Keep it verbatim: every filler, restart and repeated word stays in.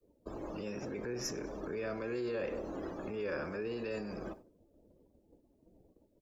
Yes, because we are Malay, right? We are Malay, then